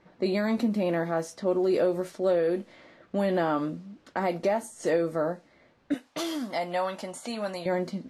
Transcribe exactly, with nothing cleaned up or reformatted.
the urine container has totally overflowed. When um, I had guests over, and no one can see when the urine